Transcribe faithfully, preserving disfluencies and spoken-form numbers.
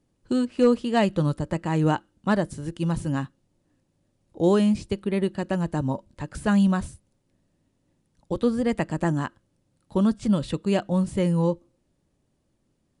風評被害との戦いはまだ続きますが、応援してくれる方々もたくさんいます。訪れた方がこの地の食や温泉を